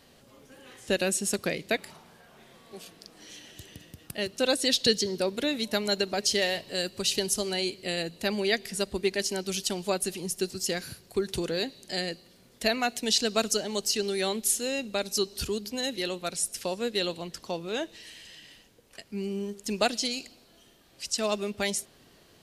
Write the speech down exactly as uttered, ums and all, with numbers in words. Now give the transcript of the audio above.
Teraz jest okej, tak? Uf. To raz jeszcze dzień dobry. Witam na debacie poświęconej temu, jak zapobiegać nadużyciom władzy w instytucjach kultury. Temat, myślę, bardzo emocjonujący, bardzo trudny, wielowarstwowy, wielowątkowy. Tym bardziej chciałabym Państwu